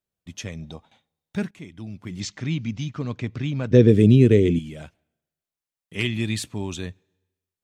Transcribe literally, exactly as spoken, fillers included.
dicendo: «Perché dunque gli scribi dicono che prima deve venire Elia?» Egli rispose: